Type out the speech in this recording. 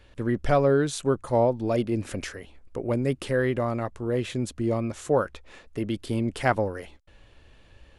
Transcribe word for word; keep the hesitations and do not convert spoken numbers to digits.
The repellers were called light infantry, but when they carried on operations beyond the fort, they became cavalry.